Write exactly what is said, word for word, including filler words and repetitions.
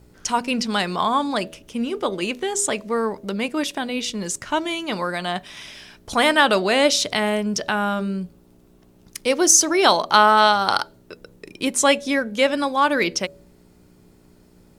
talking to my mom, like, can you believe this? Like, we're the Make-A-Wish Foundation is coming and we're going to plan out a wish. And um, it was surreal. Uh, it's like you're given a lottery ticket.